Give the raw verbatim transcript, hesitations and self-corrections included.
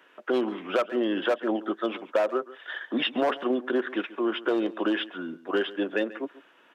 tem, já, tem, já tem a lotação esgotada. Isto mostra o interesse que as pessoas têm por este, por este evento